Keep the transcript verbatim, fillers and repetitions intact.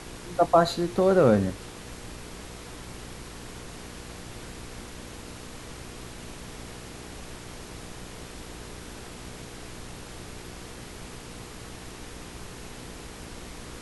Capacitor öyle.